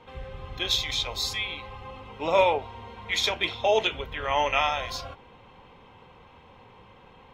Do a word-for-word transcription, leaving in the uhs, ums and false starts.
This you shall see. Lo, you shall behold it with your own eyes.